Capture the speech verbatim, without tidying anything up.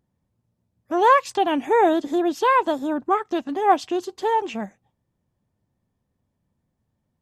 Relaxed and unhurried, he resolved that he would walk through the narrow streets of Tangier.